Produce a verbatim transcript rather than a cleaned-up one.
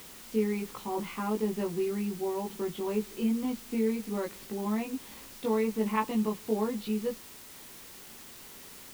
series called How Does a Weary World Rejoice? In this series, we're exploring stories that happened before Jesus